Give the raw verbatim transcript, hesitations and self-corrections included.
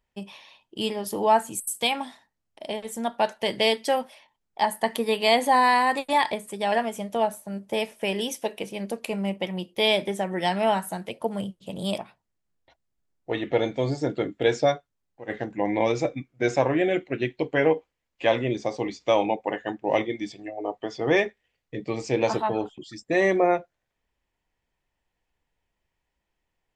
y lo subo a sistema. Es una parte, de hecho, hasta que llegué a esa área, este, ya ahora me siento bastante feliz porque siento que me permite desarrollarme bastante como ingeniera. Oye, pero entonces en tu empresa, por ejemplo, no desa- desarrollan el proyecto, pero que alguien les ha solicitado, ¿no? Por ejemplo, alguien diseñó una P C B, entonces él hace todo Ajá. su sistema.